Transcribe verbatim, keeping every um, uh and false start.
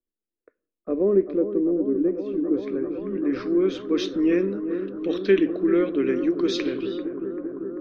Avant l'éclatement de l'ex-Yougoslavie, les joueuses bosniennes portaient les couleurs de la Yougoslavie.